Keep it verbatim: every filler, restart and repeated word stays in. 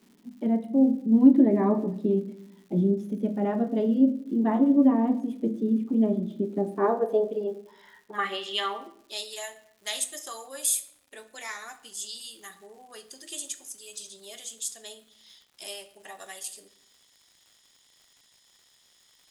Era, tipo, muito legal, porque a gente se separava pra ir em vários lugares específicos, né, a gente traçava sempre uma região, e aí ia dez pessoas procurar, pedir na rua, e tudo que a gente conseguia de dinheiro, a gente também, eh, comprava mais quilo